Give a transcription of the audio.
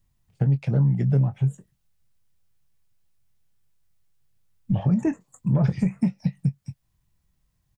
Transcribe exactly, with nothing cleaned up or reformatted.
فاهم الكلام جدا وهتحس. ما هو انت ما